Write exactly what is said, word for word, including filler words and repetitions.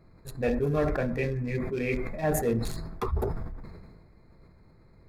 that do not contain nucleic acids.